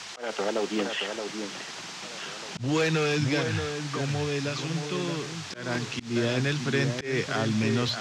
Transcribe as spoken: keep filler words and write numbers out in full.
Para toda la audiencia. Bueno, Edgar, ¿cómo ve el asunto? Tranquilidad en el frente, al menos